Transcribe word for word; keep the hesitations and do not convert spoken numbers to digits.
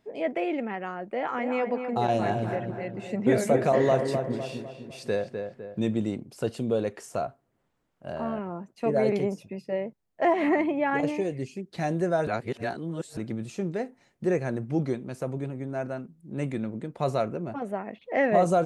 Ya değilim herhalde. Aynaya bakınca fark ederim diye Aynen. Böyle düşünüyorum. sakallar çıkmış işte ne bileyim saçın böyle kısa. Ee, Aa, bir çok ilginç erkeksin. bir şey. Ya Yani şöyle düşün kendi ver yani gibi düşün ve direkt hani bugün mesela bugün günlerden ne günü bugün? Pazar değil mi? pazar. Evet. Pazar